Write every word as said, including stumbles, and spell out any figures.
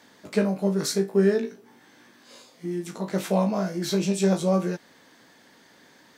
porque não conversei com ele. E de qualquer forma, isso a gente resolve